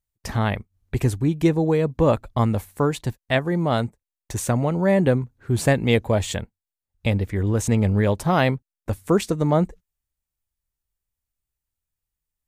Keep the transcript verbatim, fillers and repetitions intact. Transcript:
time, because we give away a book on the first of every month to someone random who sent me a question. And if you're listening in real time, the first of the month